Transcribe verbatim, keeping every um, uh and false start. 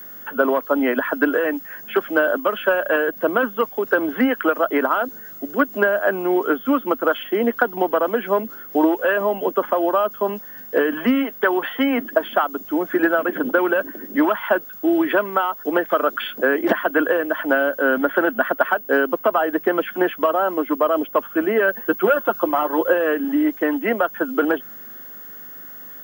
الوطنية. لحد الآن شفنا برشا تمزق وتمزيق للرأي العام، وبودنا أنه زوز مترشحين يقدموا برامجهم ورؤاهم وتصوراتهم لتوحيد الشعب التونسي، لأن رئيس الدولة يوحد ويجمع وما يفرقش. إلى حد الآن نحن ما سندنا حتى حد. بالطبع إذا كان ما شفناش برامج وبرامج تفصيلية تتوافق مع الرؤى اللي كان ديما حزب المجلس